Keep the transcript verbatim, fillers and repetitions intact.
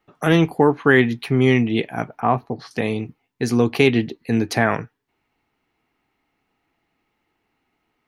The unincorporated community of Athelstane is located in the town.